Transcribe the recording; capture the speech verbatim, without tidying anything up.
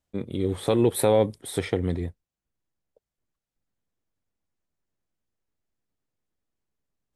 يوصل له بسبب السوشيال ميديا.